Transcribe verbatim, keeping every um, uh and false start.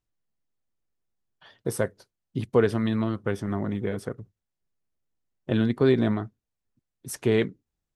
Exacto. Y por eso mismo me parece una buena idea hacerlo. El único dilema es que